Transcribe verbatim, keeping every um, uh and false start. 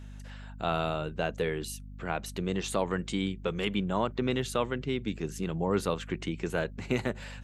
uh, that there's perhaps diminished sovereignty, but maybe not diminished sovereignty, because, you know, Morozov's critique is that